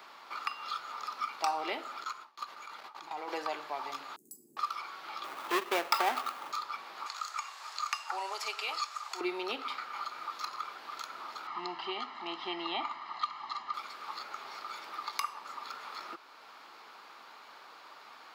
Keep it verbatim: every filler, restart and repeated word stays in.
তাহলে ভালো রেজাল্ট পাবেন। এই প্যাকটা পনেরো থেকে কুড়ি মিনিট মুখে মেখে নিয়ে